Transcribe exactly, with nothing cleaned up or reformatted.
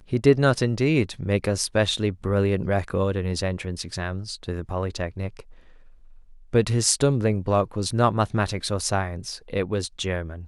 He did not indeed make a specially brilliant record in his entrance exams to the Polytechnic, but his stumbling block was not mathematics or science, it was German.